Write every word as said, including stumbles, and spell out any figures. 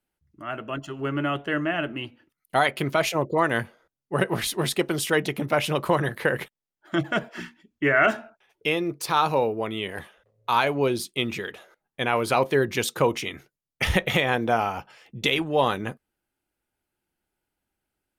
I had a bunch of women out there mad at me. All right, confessional corner. We're we're, we're skipping straight to confessional corner, Kirk. Yeah. In Tahoe one year, I was injured and I was out there just coaching. And uh, day one,